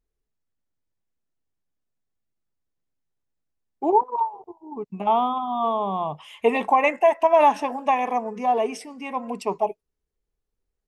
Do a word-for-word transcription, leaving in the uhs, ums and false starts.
¡Uh! No. En el cuarenta estaba la Segunda Guerra Mundial, ahí se hundieron muchos barcos.